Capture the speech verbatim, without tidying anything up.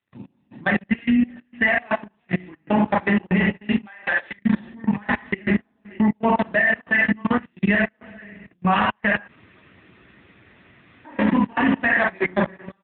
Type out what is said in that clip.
Mas ele será possível. Então, cabelo rede mais ativos por mais tempo, por conta dessa tecnologia, marca. Não vale pegar bem o cabelo